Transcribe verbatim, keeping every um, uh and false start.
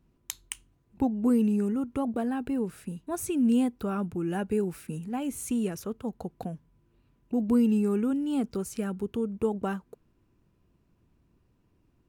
Gbogbo ènìyàn ló dọ́gba lábẹ́ òfin, wọ́n sì ní ẹ̀tọ́ ààbò lábẹ́ òfin láìsí ìyàsọ́tọ̀ kankan. Gbogbo ènìyàn ló ní ẹ̀tọ́ sí ààbò tó dọ́gba.